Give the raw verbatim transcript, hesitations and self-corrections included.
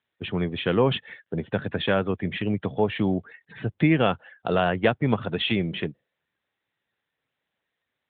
ב-שמונים ושלוש, ונפתח את השעה הזאת עם שיר מתוכו שהוא סטירה על היאפים החדשים של